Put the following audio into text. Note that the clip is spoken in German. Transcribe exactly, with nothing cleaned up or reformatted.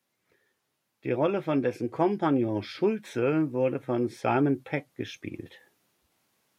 Die Rolle von dessen Kompagnon Schulze wurde von Simon Pegg gespielt.